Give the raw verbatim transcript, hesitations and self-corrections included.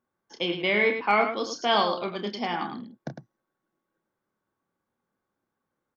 a very powerful spell over the town.